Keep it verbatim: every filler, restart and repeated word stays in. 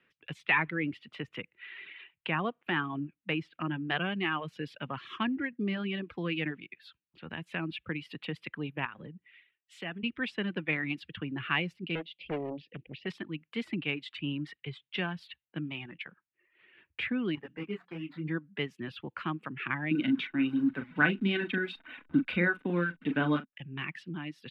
a staggering statistic. Gallup found, based on a meta-analysis of one hundred million employee interviews, so that sounds pretty statistically valid, seventy percent of the variance between the highest engaged teams and persistently disengaged teams is just the manager. Truly, the biggest gains in your business will come from hiring and training the right managers who care for, develop, and maximize the